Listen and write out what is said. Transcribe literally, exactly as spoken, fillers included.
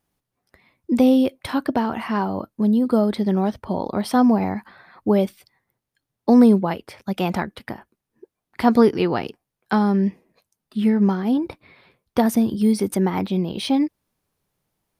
They talk about how when you go to the North Pole or somewhere with only white, like Antarctica, completely white, um, your mind doesn't use its imagination